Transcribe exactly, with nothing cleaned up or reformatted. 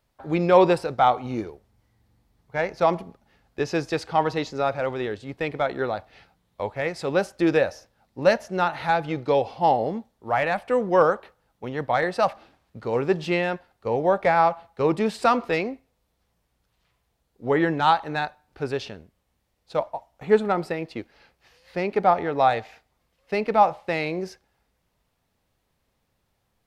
We know this about you. Okay? So I'm, this is just conversations I've had over the years. You think about your life. Okay? So let's do this. Let's not have you go home right after work when you're by yourself. Go to the gym, go work out, go do something where you're not in that position. So here's what I'm saying to you. Think about your life. Think about things